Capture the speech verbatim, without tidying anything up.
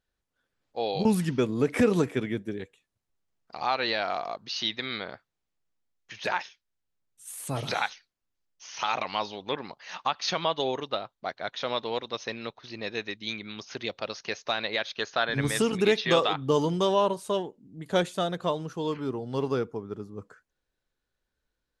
Buz Of. gibi lıkır lıkır götürecek. Var ya, bir şey diyeyim mi? Güzel. Güzel. Sarar. Sarmaz olur mu? Akşama doğru da bak, akşama doğru da senin o kuzinede dediğin gibi mısır yaparız, kestane. Gerçi kestanenin Mısır mevsimi direkt geçiyor da, da. dalında varsa birkaç tane kalmış olabilir. Onları da yapabiliriz bak.